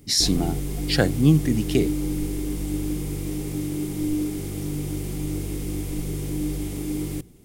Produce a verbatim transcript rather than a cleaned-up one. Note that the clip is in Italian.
cioè niente di che.